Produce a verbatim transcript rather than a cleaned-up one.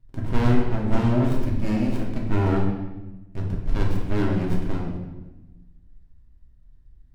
Avoid the rules to gaze at the goal and to press various goals.